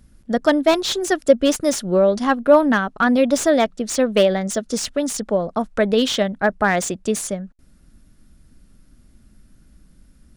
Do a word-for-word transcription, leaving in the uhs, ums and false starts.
The conventions of the business world have grown up under the selective surveillance of this principle of predation or parasitism.